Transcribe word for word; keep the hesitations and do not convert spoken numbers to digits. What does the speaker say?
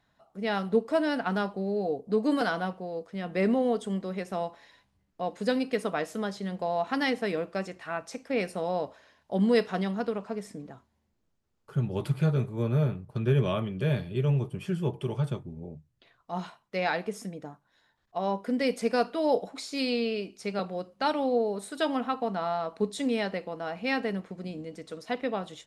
그냥 녹화는 안 하고, 녹음은 안 하고, 그냥 메모 정도 해서, 어, 부장님께서 말씀하시는 거 하나에서 열까지 다 체크해서 업무에 반영하도록 하겠습니다. 그럼 뭐 어떻게 하든 그거는 건드릴 마음인데 이런 거 좀 실수 없도록 하자고. 아, 네, 알겠습니다. 어, 근데 제가 또 혹시 제가 뭐 따로 수정을 하거나 보충해야 되거나 해야 되는 부분이 있는지 좀 살펴봐 주실